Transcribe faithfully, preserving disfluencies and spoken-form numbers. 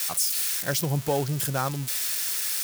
Er is nog een poging gedaan om